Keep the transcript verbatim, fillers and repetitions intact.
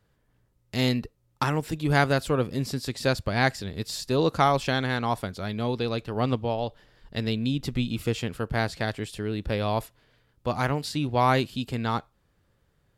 And I don't think you have that sort of instant success by accident. It's still a Kyle Shanahan offense. I know they like to run the ball, and they need to be efficient for pass catchers to really pay off. But I don't see why he cannot